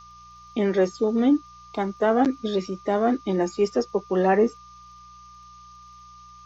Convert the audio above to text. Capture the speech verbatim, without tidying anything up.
En resumen, cantaban y recitaban en las fiestas populares